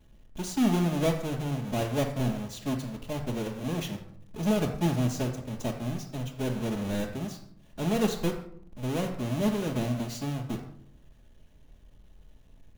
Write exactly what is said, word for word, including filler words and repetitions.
To see women left-handed by rough men in the streets of the capital of the nation is not a pleasing sight to Kentuckians and red-blooded Americans, and let us hope the like will never again be seen here.